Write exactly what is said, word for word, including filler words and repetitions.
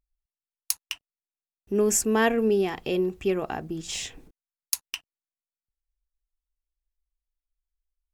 Nus mar mia en piero abich.